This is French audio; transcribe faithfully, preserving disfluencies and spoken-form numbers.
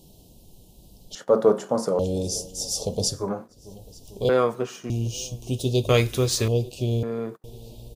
Je sais pas, toi, tu penses avoir... Euh, ça serait passé comment? Ouais, en vrai, je suis, je suis plutôt d'accord avec toi. C'est vrai que... Euh...